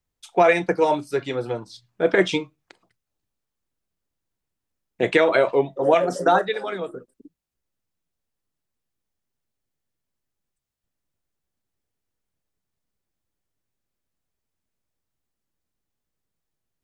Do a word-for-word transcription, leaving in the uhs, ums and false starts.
quarenta quilômetros aqui, mais ou menos. É pertinho. É que eu, eu, eu moro na cidade e ele mora em outra.